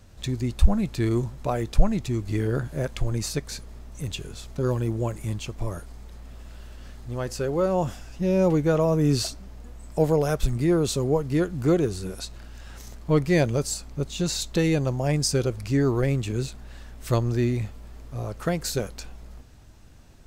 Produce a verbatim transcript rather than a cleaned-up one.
to the twenty-two by twenty-two gear at twenty-six inches. They're only one inch apart. You might say, well, yeah, we got all these overlaps in gears, so what gear good is this? Well, again, let's let's just stay in the mindset of gear ranges from the uh, crankset.